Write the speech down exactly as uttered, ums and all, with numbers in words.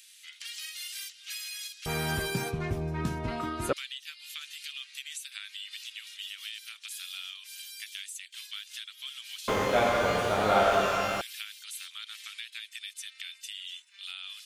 สวัสดีท่านผู้ฟังที่เคารพที่นี่สถานีวิทยุวิทยุภาคภาษาลาวกระจายเสียงทุกวันจากนครหลวงวอชิงตัน